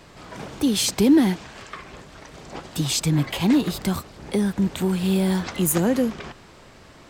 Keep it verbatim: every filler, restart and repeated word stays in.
Die Stimme. Die Stimme kenne ich doch irgendwoher. Isolde,